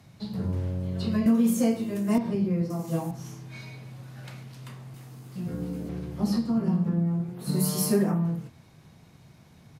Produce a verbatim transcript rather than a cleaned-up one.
Tu me nourrissais d'une merveilleuse ambiance. En ce temps-là, ceci, cela.